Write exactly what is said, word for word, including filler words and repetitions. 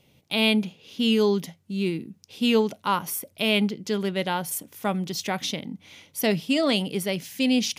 and healed you, healed us, and delivered us from destruction. So healing is a finished